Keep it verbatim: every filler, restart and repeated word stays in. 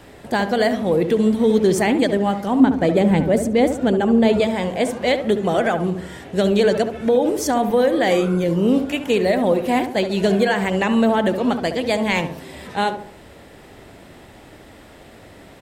Ta có lễ hội Trung thu từ sáng giờ tới qua có mặt tại gian hàng của ét bê ét. Mà năm nay gian hàng ét bê ét được mở rộng gần như là gấp bốn so với lại những cái kỳ lễ hội khác. Tại vì gần như là hàng năm Mai Hoa đều có mặt tại các gian hàng. À,